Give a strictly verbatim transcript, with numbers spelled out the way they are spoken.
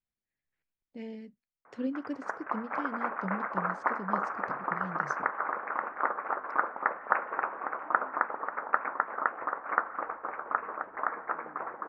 で、鶏肉で作ってみたいなと思ったんですけど、まだ作ったことないんですよ。